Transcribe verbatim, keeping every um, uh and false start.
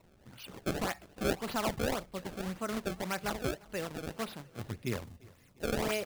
O sea, una cosa va peor, porque con un informe cuanto más largo, peor de la cosa. Efectivamente. Eh,